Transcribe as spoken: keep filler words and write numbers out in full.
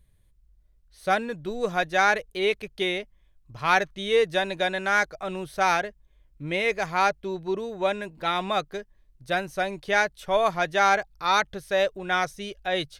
सन् दू हजार एक के भारतीय जनगणनाक अनुसार मेघहातुबुरु वन गामक जनसङ्ख्या छओ हजार आठ सए उनासी अछि।